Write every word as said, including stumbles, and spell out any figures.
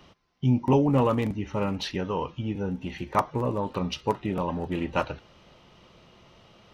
Inclou un element diferenciador i identificable del transport i de la mobilitat.